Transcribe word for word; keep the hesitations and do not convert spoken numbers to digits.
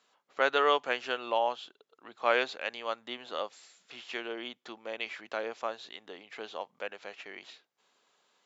Federal pension laws requires anyone deemed a fiduciary to manage retirement funds in the interest of beneficiaries.